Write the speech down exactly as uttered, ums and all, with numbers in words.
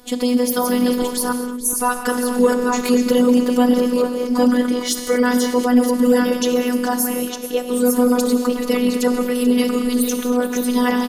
që të investori në bursa, sa ka të zbuar parkin tre mundi të pandemit, konkretisht për na që po banoj blu energjia jo ka së e akuzor për mashtrim kriterik që për përjimin e grupit strukturar kriminal.